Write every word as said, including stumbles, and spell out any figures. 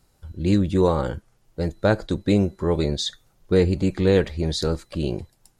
Liu Yuan went back to Bing Province where he declared himself king.